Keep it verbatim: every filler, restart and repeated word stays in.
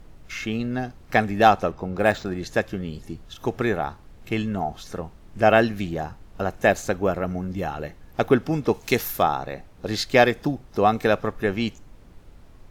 Sheen, candidato al Congresso degli Stati Uniti, scoprirà che il nostro darà il via alla terza guerra mondiale. A quel punto che fare? Rischiare tutto, anche la propria vita,